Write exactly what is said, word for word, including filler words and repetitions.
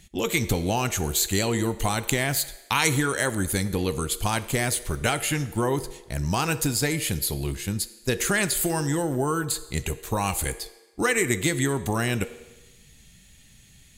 Looking to launch or scale your podcast? I Hear Everything delivers podcast production, growth, and monetization solutions that transform your words into profit. Ready to give your brand